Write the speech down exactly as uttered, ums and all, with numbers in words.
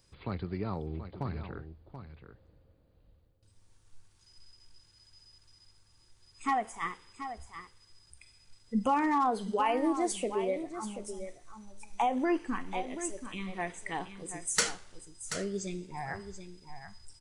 Flight of the owl, Flight quieter, of the owl, quieter. Habitat, habitat. The barn owl is widely distributed, distributed on every continent except Antarctica, because it's, it's freezing there.